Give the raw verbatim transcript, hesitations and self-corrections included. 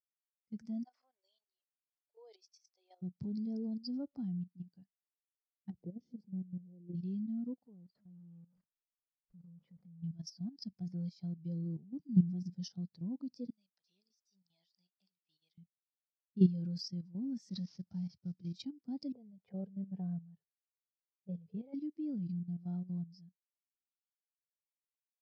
когда она в унынии, в горести стояла подле Алонзова памятника, опершись на него лилейную рукою своею. Луч утреннего солнца позлощал белую урну и возвышал трогательные прелести нежной Эльвиры. Ее русые волосы, рассыпаясь по плечам, падали на черный мрамор. Эльвира любила юного Алонза.